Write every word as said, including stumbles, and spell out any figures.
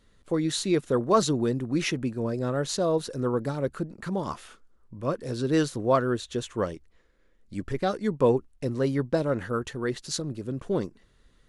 For you see, if there was a wind, we should be going on ourselves, and the regatta couldn't come off. But as it is, the water is just right. You pick out your boat and lay your bet on her to race to some given point.